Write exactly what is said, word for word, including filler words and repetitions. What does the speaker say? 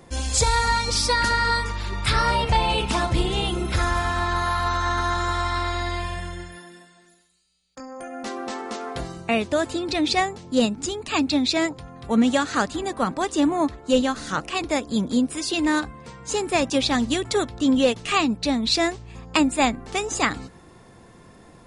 站上台北调频台。耳朵听正声，眼睛看正声。我们有好听的广播节目，也有好看的影音资讯呢。现在就上 YouTube 订阅看正声，按赞分享。